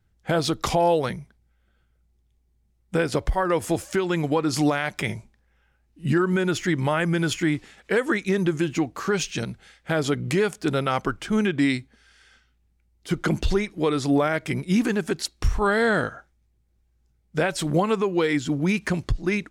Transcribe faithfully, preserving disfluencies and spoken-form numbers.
has a calling that is a part of fulfilling what is lacking. Your ministry, my ministry, every individual Christian has a gift and an opportunity to complete what is lacking, even if it's prayer. That's one of the ways we complete